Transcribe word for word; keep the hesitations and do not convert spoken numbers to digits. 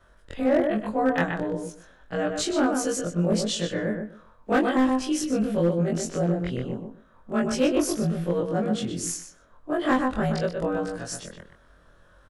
Pare and core apples, allow two ounces of moist sugar, one half teaspoonful of minced lemon peel, one tablespoonful of lemon juice, one half pint of boiled custard.